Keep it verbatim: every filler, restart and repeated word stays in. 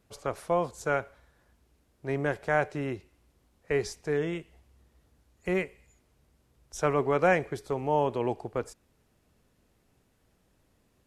nostra forza nei mercati esteri e salvaguardare in questo modo l'occupazione.